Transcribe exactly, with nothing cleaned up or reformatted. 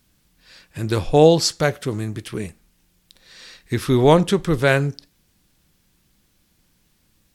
and the whole spectrum in between. If we want to prevent